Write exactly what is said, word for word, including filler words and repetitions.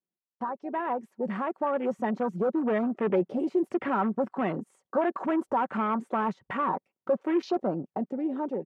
Pack your bags with high-quality essentials you'll be wearing for vacations to come with Quince. Go to quince dot com slash pack for free shipping and three hundred